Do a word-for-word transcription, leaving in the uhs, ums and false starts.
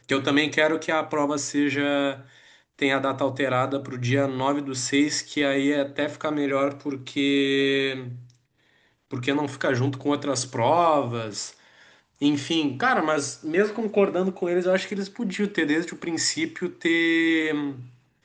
Que eu também quero que a prova seja tenha a data alterada para o dia nove do seis, que aí até fica melhor porque porque não fica junto com outras provas. Enfim, cara, mas mesmo concordando com eles, eu acho que eles podiam ter desde o princípio ter